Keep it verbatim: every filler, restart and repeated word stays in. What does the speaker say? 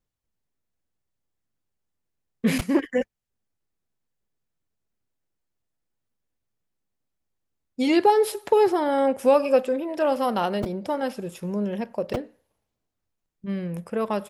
일반 슈퍼에서는 구하기가 좀 힘들어서 나는 인터넷으로 주문을 했거든. 음, 그래가지고